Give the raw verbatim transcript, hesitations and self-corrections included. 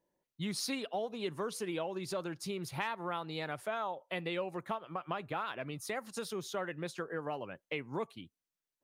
you see all the adversity all these other teams have around the N F L, and they overcome it. My, my God, I mean, San Francisco started Mister Irrelevant, a rookie,